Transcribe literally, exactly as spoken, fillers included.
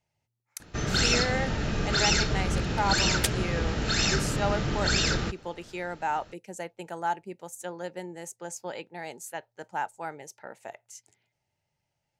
Fear and recognizing problem with you is so important for people to hear about because I think a lot of people still live in this blissful ignorance that the platform is perfect.